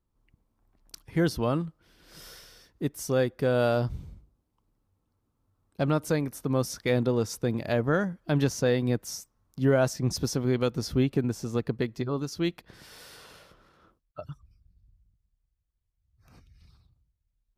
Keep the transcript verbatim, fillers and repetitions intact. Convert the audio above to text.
Here's one. It's like, uh, I'm not saying it's the most scandalous thing ever. I'm just saying it's, you're asking specifically about this week, and this is like a big deal this week.